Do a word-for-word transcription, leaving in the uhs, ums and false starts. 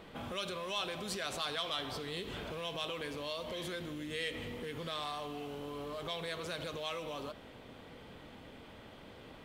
အဲ့တော့ကျွန်တော်တို့ကလည်းသူ့ဆရာစာရောက်လာပြီဆိုရင်ကျွန်တော်တို့ဘာလုပ်လဲဆိုတော့သုံးဆွဲသူရဲ့ခုနဟိုအကောင့်တွေကပတ်စံဖြတ်သွားတော့ပါဆို